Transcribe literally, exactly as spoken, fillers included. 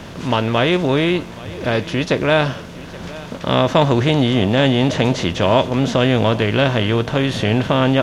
民委會誒主席呢，阿方浩軒議員呢已經請辭咗，咁所以我哋呢係要推選翻一